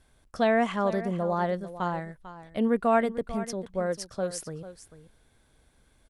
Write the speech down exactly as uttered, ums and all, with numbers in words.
Clara held it in the light of the fire and regarded the penciled words closely.